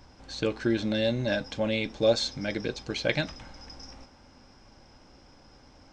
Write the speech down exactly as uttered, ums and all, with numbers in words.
Still cruising in at twenty plus megabits per second.